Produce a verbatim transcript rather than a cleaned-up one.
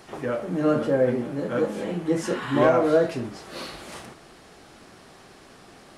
yeah. the military. That, that gets it from all directions.